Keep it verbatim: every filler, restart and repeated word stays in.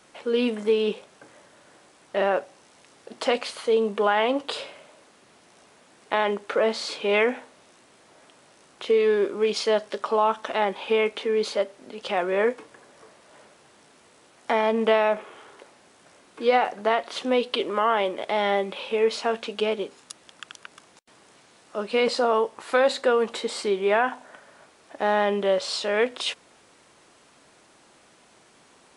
leave the uh, text thing blank and press here to reset the clock and here to reset the carrier. And uh, yeah, that's Make It Mine, and here's how to get it. Okay, so first go into Cydia and uh, search.